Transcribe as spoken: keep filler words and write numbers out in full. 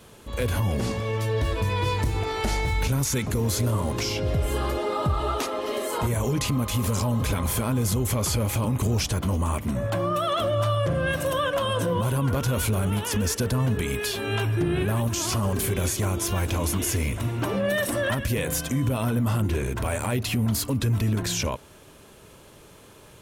At home. Classic Goes Lounge. Der ultimative Raumklang für alle Sofasurfer und Großstadtnomaden. Madame Butterfly meets Mister Downbeat. Lounge Sound für das Jahr zweitausendzehn. Ab jetzt überall im Handel, bei iTunes und im Deluxe Shop.